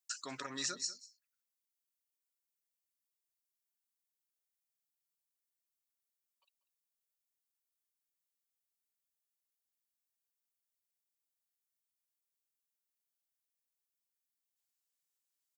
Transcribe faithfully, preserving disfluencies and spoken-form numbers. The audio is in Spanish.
compromisos.